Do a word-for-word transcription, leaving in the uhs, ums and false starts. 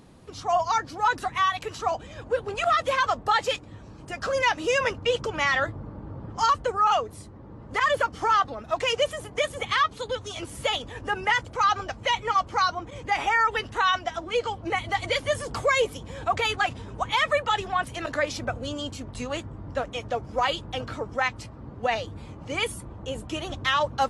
Control. Our drugs are out of control. When you have to have a budget to clean up human fecal matter off the roads, that is a problem, okay? This is this is absolutely insane. The meth problem, the fentanyl problem, the heroin problem, the illegal, the, this this is crazy, okay? Like, well, everybody wants immigration, but we need to do it the, it the right and correct way. This is getting out of